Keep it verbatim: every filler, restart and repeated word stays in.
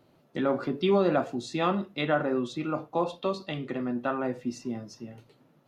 El objetivo de la fusión era reducir los costos e incrementar la eficiencia.